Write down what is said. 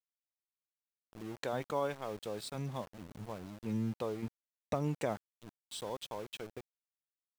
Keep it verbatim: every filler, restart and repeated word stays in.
了解該校在新學年為應對登革熱所採取的